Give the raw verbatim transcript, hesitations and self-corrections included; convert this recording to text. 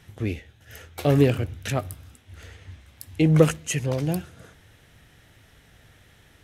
qui Amerika in Barcelona